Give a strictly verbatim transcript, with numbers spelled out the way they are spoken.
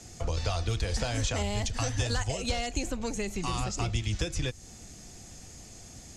Bă, da, du-te, stai așa. Deci, a dezvolta... I-ai atins un punct sensibil, să știi. Abilitățile